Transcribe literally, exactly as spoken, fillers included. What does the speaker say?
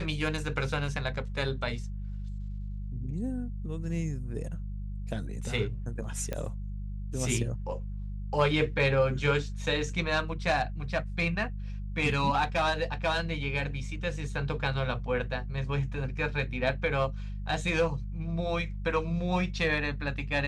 millones de personas en la capital del país. Mira, no tenía idea. Caleta, sí. Demasiado. Demasiado. Sí. O, oye, pero Josh, sabes que me da mucha, mucha pena, pero acaban de, acaban de llegar visitas y están tocando la puerta. Me voy a tener que retirar, pero ha sido muy, pero muy chévere platicar